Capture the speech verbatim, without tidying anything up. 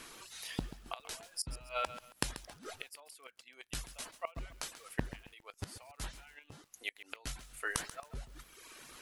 Otherwise, uh, it's also a do-it-yourself project, so if you're handy with the soldering iron, you can build it for yourself.